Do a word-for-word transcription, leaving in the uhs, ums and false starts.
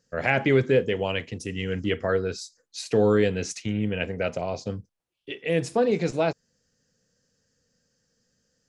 are happy with it. They want to continue and be a part of this story and this team. And I think that's awesome. And it's funny because last